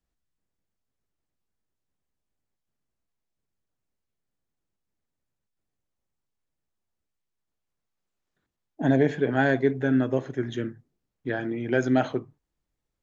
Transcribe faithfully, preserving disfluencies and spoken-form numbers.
انا بيفرق معايا جدا نظافة الجيم. يعني لازم اخد